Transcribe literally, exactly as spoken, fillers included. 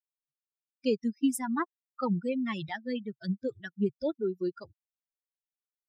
Kể từ khi ra mắt, cổng game này đã gây được ấn tượng đặc biệt tốt đối với cộng